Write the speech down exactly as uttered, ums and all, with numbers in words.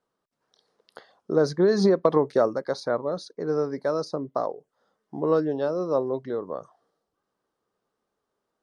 L'església parroquial de Casserres era dedicada a Sant Pau, molt allunyada del nucli urbà.